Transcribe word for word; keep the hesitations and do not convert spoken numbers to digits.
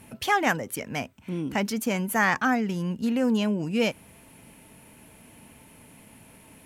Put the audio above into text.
漂亮的姐妹。嗯，她之前在二零一六年五月